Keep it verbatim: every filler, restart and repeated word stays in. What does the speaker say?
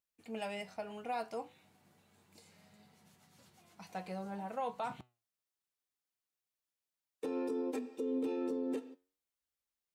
que me la voy a dejar un rato hasta que doble la ropa.